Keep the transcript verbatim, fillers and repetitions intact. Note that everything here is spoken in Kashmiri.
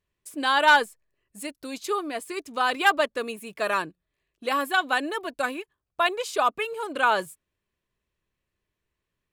بہٕ چھس ناراض ز تہۍ چھو مےٚ سۭتۍ واریاہ بدتمیزی کران، لہذا ونہٕ نہٕ بہٕ تۄہہ پننہ شاپنگ ہنٛد راز۔